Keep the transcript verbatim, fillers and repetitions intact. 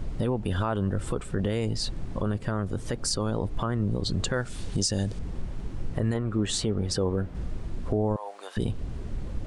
They will be hot underfoot for days, on account of the thick soil of pine needles and turf, he said, and then grew serious over poor Ogilvy.